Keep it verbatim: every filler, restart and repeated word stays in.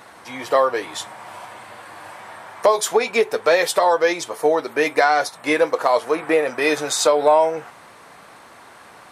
used R Vs. Folks, we get the best R Vs before the big guys get them because we've been in business so long.